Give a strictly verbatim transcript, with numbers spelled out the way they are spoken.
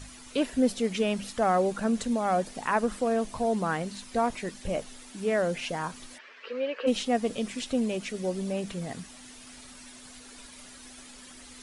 If Mister James Starr will come tomorrow to the Aberfoyle Coal Mines, Dochart Pit, Yarrow Shaft, communication of an interesting nature will be made to him.